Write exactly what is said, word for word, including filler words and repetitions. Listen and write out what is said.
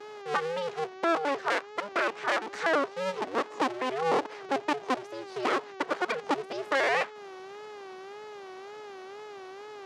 มันมีทุกตัวเลยค่ะตั้งแต่ทางเข้าที่เห็นว่าคนในรูปมันเป็นผมสีเขียวแต่เขาเป็นผมสีฟ้า